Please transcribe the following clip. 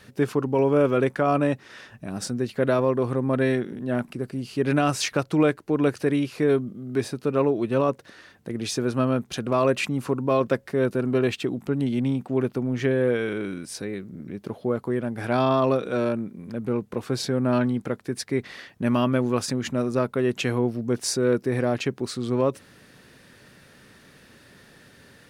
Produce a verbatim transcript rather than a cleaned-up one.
Ty fotbalové velikány, já jsem teďka dával dohromady nějakých takových jedenáct škatulek, podle kterých by se to dalo udělat. Tak když si vezmeme předváleční fotbal, tak ten byl ještě úplně jiný kvůli tomu, že se trochu jako jinak hrál, nebyl profesionální prakticky, nemáme vlastně už na základě čeho vůbec ty hráče posuzovat.